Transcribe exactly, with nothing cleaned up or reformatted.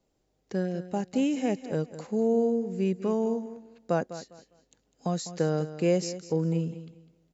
The party had a cool vibe but was the guests only.